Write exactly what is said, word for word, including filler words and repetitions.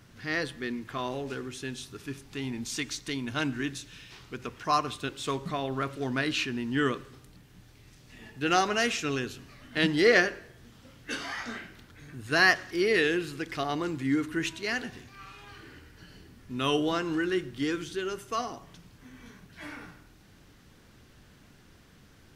has been called ever since the fifteen and sixteen hundreds with the Protestant so-called Reformation in Europe. Denominationalism. And yet, that is the common view of Christianity. No one really gives it a thought.